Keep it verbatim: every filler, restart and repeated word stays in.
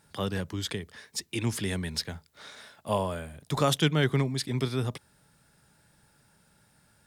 brede det her budskab til endnu flere mennesker. Og øh, du kan også støtte mig økonomisk inde på det, der hedder